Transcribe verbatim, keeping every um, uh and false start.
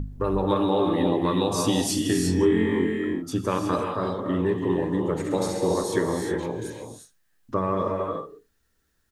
Ben, normalement, oui, normalement, si, si t'es doué, si t'as un, un, un inné, comme on dit, ben, je pense qu'il faut rassurer les gens. Ben,